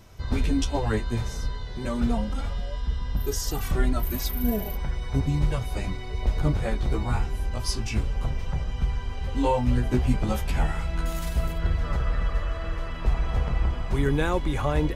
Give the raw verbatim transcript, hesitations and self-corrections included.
We can tolerate this no longer. The suffering of this war will be nothing compared to the wrath of Sejuk. Long live the people of Karak. We are now behind